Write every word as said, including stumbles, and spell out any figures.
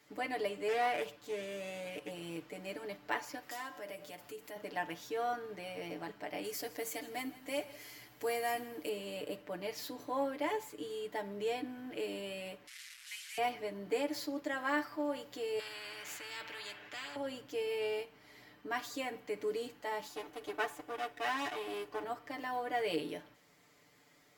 Bueno, la idea es que eh, tener un espacio acá para que artistas de la región, de Valparaíso especialmente, puedan eh, exponer sus obras y también eh, la idea es vender su trabajo y que sea proyectado y que más gente, turistas, gente que pase por acá, eh, conozca la obra de ellos.